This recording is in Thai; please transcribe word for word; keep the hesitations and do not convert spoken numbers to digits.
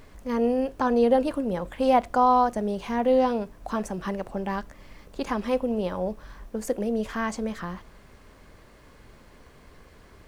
งั้นตอนนี้เรื่องที่คุณเหมียวเครียดก็จะมีแค่เรื่องความสัมพันธ์กับคนรักที่ทำให้คุณเหมียวรู้สึกไม่มีค่าใช่ไหมคะ